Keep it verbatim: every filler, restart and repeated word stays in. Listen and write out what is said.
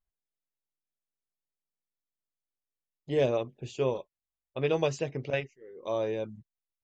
Yeah, um, for sure. I mean, on my second playthrough, I um